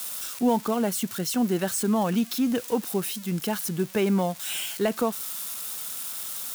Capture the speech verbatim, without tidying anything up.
ou encore la suppression des versements en liquide au profit d'une carte de paiement. L'accord